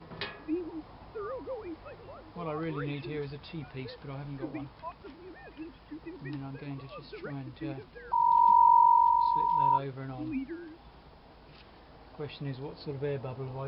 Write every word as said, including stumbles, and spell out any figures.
What I really need here is a T-piece, but I haven't got one. And then I'm going to just try and uh, slip that over and on. The question is, what sort of air bubble have I